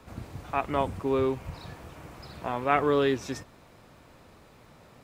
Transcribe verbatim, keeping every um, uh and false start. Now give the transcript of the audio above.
hot melt glue. Um, that really is just